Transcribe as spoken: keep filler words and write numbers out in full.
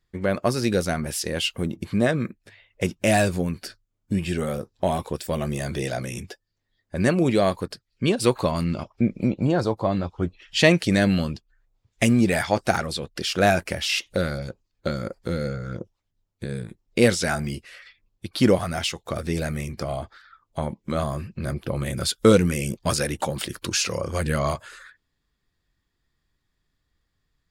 Az az igazán veszélyes, hogy itt nem egy elvont ügyről alkot valamilyen véleményt. Nem úgy alkot, mi az oka annak, mi, mi az oka annak, hogy senki nem mond ennyire határozott és lelkes ö, ö, ö, ö, érzelmi kirohanásokkal véleményt a, a, a nem tudom én, az örmény-azeri konfliktusról, vagy a